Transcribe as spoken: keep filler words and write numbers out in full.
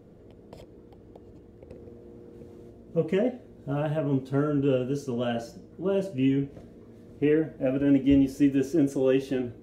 Okay, I have them turned. Uh, this is the last last view here. Evident again, you see this insulation